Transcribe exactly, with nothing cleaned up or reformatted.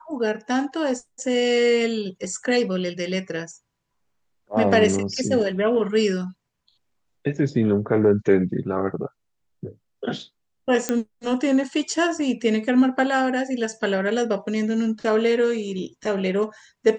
jugar tanto es el Scrabble, el de letras. Me Ah, parece bueno, que se sí. vuelve aburrido. Ese sí nunca lo entendí, la verdad. Pues uno tiene fichas y tiene que armar palabras y las palabras las va poniendo en un tablero y el tablero,